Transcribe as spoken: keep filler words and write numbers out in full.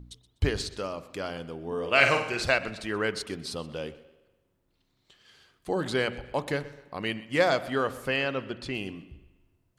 pissed off guy in the world. I hope this happens to your Redskins someday. For example, okay, I mean, yeah, if you're a fan of the team